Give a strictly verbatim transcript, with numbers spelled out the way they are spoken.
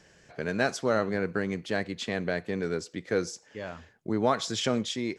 And that's where I'm going to bring Jackie Chan back into this, because yeah, we watched the Shang-Chi